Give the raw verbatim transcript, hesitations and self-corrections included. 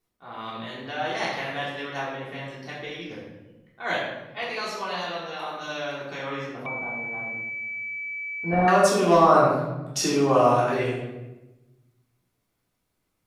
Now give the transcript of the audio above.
Um, and uh, yeah, I can't imagine they would have many fans in Tempe either. All right. Anything else you want to add on the on the, the Coyotes and the fun time they're having? Now let's move on to uh, a